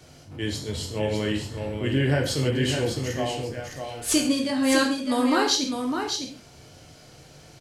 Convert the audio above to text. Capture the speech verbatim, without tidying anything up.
business normally. We do have some additional patrols. Sydney'de hayat normal şey, normal şey.